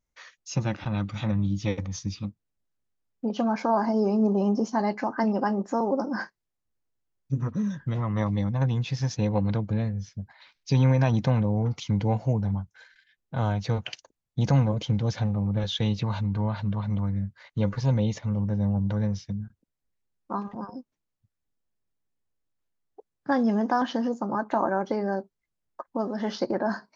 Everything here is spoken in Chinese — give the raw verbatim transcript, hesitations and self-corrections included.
现在看来不太能理解的事情。你这么说，我还以为你邻居下来抓你，把你揍了呢。没有没有没有，那个邻居是谁我们都不认识，就因为那一栋楼挺多户的嘛，呃，就一栋楼挺多层楼的，所以就很多很多很多人，也不是每一层楼的人我们都认识的。嗯嗯，那你们当时是怎么找着这个裤子是谁的？